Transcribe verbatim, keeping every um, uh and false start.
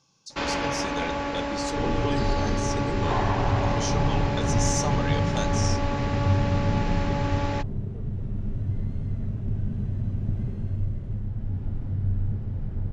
It was considered episodically planned cinema, punishable as a summary offense.